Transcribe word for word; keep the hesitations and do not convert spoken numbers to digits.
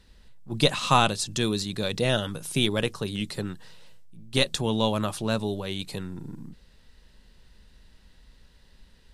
will get harder to do as you go down, but theoretically you can get to a low enough level where you can